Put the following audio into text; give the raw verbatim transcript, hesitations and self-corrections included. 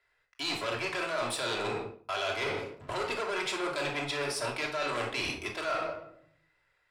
ఈ వర్గీకరణ అంశాలను అలాగే భౌతిక పరీక్షలో కనిపించే సంకేతాలు వంటి ఇతర